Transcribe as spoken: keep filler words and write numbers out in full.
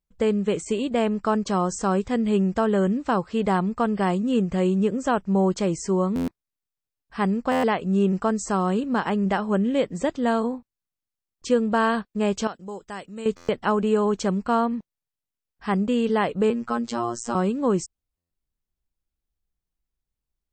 Tên vệ sĩ đem con chó sói thân hình to lớn vào khi đám con gái nhìn thấy những giọt mồ chảy xuống. Hắn quay lại nhìn con sói mà anh đã huấn luyện rất lâu. Chương ba, nghe trọn bộ tại mê truyện audio chấm com. Hắn đi lại bên con chó sói ngồi